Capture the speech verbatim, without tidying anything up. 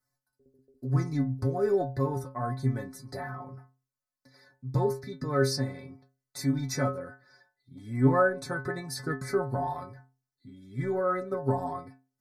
when you boil both arguments down, both people are saying to each other, you are interpreting scripture wrong, you are in the wrong,